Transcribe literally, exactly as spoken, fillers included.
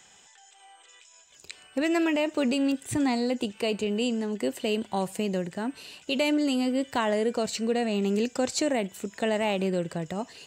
ഇപ്പോൾ നമ്മുടെ pudding mix നല്ല തിക്കായിട്ടുണ്ട്. ഇനി നമുക്ക് ഫ്ലെയിം ഓഫ് ചെയ്ത് കൊടുക്കാം. ഈ ടൈമിൽ നിങ്ങൾക്ക് കളർ കുറച്ചും കൂടെ വേണമെങ്കിൽ കുറച്ച് റെഡ് ഫുഡ് കളർ ആഡ് ചെയ്ത് കൊടുക്കാം കേട്ടോ.